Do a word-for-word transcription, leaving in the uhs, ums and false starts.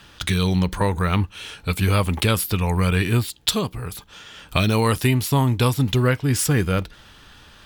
skill in the program, if you haven't guessed it already, is tuppers. I know our theme song doesn't directly say that,